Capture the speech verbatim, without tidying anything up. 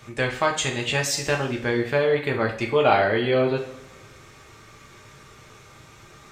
Interfacce necessitano di periferiche particolari o